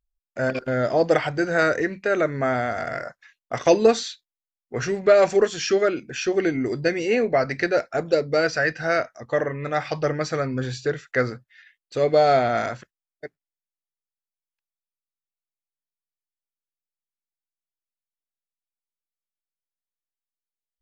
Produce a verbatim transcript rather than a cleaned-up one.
آه، اقدر احددها امتى لما اخلص واشوف بقى فرص الشغل الشغل اللي قدامي ايه، وبعد كده ابدا بقى ساعتها اقرر ان انا احضر مثلا ماجستير في كذا، سواء بقى في...